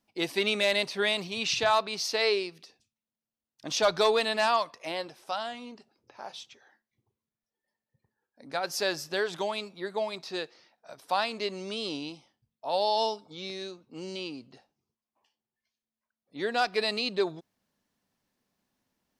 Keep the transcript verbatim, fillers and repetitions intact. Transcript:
If any man enter in, he shall be saved, and shall go in and out and find pasture. God says, "There's going, you're going to find in me all you need." You're not going to need to